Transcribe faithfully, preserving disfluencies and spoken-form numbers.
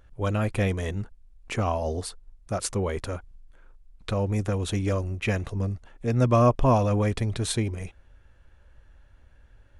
When I came in, Charles, that's the waiter, told me there was a young gentleman in the bar parlour waiting to see me.